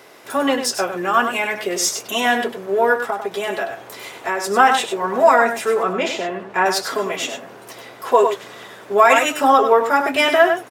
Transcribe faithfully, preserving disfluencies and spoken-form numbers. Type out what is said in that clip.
Opponents of non-anarchist and war propaganda, as much or more through omission as commission. Quote, why do we call it war propaganda?